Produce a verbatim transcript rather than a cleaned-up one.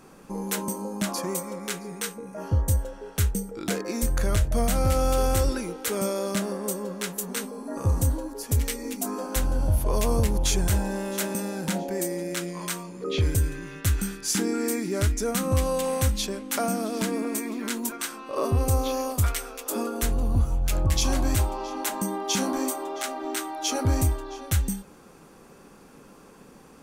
Dolce, oh, oh, oh, Jimmy, Jimmy, Jimmy.